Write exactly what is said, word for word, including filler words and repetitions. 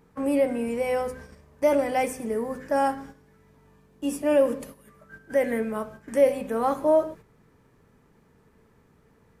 Miren mis videos, denle like si les gusta. Y si no les gusta, bueno, denle el dedito abajo.